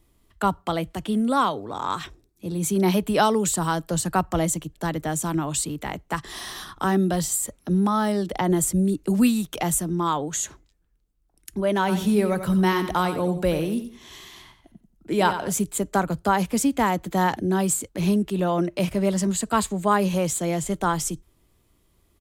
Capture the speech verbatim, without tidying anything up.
kappalettakin laulaa. Eli siinä heti alussahan tuossa kappaleissakin taidetaan sanoa siitä, että I'm as mild and as weak as a mouse. When I, I hear a command, I obey. Ja sitten se tarkoittaa ehkä sitä, että tämä naishenkilö on ehkä vielä semmoisessa kasvuvaiheessa ja se taas sitten